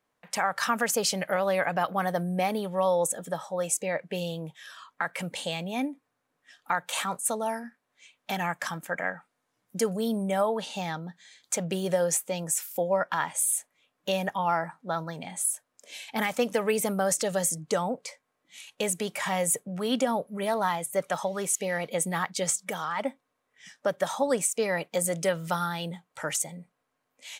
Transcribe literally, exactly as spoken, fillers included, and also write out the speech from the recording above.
To our conversation earlier about one of the many roles of the Holy Spirit being our companion, our counselor, and our comforter. Do we know him to be those things for us in our loneliness? And I think the reason most of us don't is because we don't realize that the Holy Spirit is not just God, but the Holy Spirit is a divine person.